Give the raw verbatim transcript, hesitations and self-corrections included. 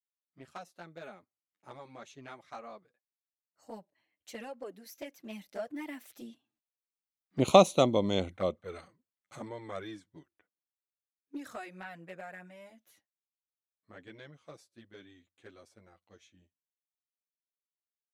میخواستم برم اما ماشینم خرابه. خب چرا با دوستت مهرداد نرفتی؟ میخواستم با مهرداد برم اما مریض بود. میخوای من ببرمت؟ مگه نمیخواستی بری کلاس نقاشی؟